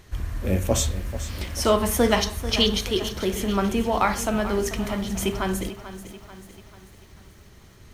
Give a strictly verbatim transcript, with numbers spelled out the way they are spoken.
Uh, first, uh, first. So obviously this change takes place on Monday. What are some of those contingency plans that you plan?